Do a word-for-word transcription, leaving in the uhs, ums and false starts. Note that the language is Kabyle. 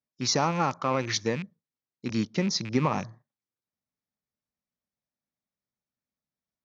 Yesɛa aɛeqqar agejdan i d-yekkan seg yimɣan.